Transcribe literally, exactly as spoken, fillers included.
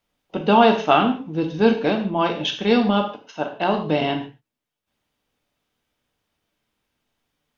Op 'e deiopfang wurdt wurke mei in skriuwmap foar elk bern.